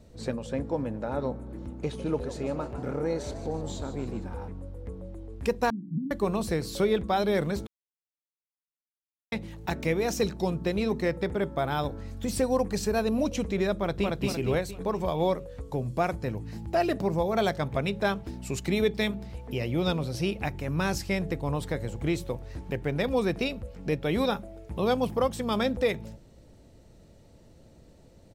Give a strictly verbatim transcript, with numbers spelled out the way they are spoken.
se nos ha encomendado. Esto es lo que se llama responsabilidad. ¿Qué tal? ¿Me conoces? Soy el padre Ernesto. A que veas el contenido que te he preparado. Estoy seguro que será de mucha utilidad para ti. Para ti, si lo es, por favor, compártelo. Dale por favor a la campanita, suscríbete y ayúdanos así a que más gente conozca a Jesucristo. Dependemos de ti, de tu ayuda. Nos vemos próximamente.